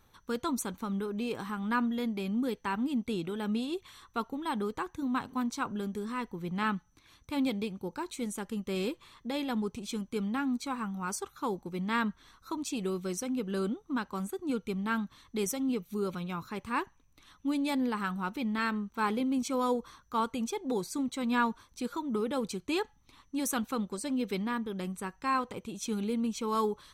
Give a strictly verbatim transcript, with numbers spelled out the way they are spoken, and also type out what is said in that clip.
với tổng sản phẩm nội địa hàng năm lên đến mười tám nghìn tỷ đô la Mỹ và cũng là đối tác thương mại quan trọng lớn thứ hai của Việt Nam. Theo nhận định của các chuyên gia kinh tế, đây là một thị trường tiềm năng cho hàng hóa xuất khẩu của Việt Nam, không chỉ đối với doanh nghiệp lớn mà còn rất nhiều tiềm năng để doanh nghiệp vừa và nhỏ khai thác. Nguyên nhân là hàng hóa Việt Nam và Liên minh châu Âu có tính chất bổ sung cho nhau chứ không đối đầu trực tiếp. Nhiều sản phẩm của doanh nghiệp Việt Nam được đánh giá cao tại thị trường Liên minh châu Âu